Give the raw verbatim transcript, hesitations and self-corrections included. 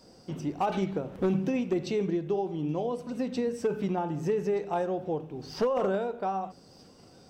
Adică întâi decembrie două mii nouăsprezece să finalizeze aeroportul, fără ca